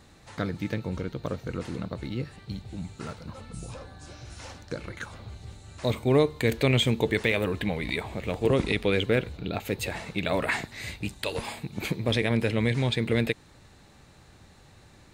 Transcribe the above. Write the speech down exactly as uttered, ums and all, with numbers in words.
calentita en concreto para hacerlo de una papilla y un plátano. Buah, qué rico. Os juro que esto no es un copia-pega del último vídeo, os lo juro, y ahí podéis ver la fecha y la hora y todo. Básicamente es lo mismo, simplemente